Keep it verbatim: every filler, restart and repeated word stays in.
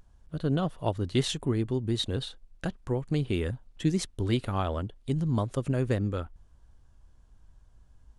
But enough of the disagreeable business that brought me here to this bleak island in the month of November.